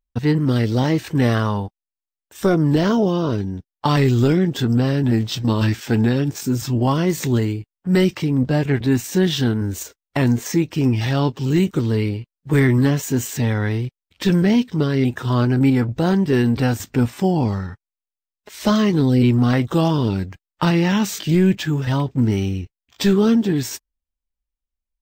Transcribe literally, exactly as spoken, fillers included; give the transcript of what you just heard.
in my life now. From now on, I learn to manage my finances wisely, making better decisions, and seeking help legally, where necessary, to make my economy abundant as before. Finally, my God, I ask you to help me to understand